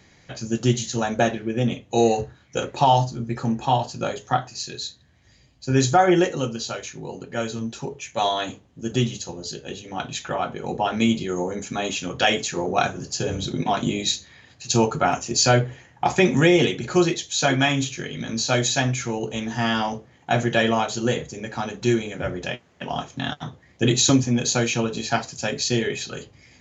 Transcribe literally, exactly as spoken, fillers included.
of the digital embedded within it, or that are part of, become part of those practices. So there's very little of the social world that goes untouched by the digital, as, it, as you might describe it, or by media or information or data or whatever the terms that we might use to talk about it. So I think really, because it's so mainstream and so central in how everyday lives are lived, in the kind of doing of everyday life now, that it's something that sociologists have to take seriously.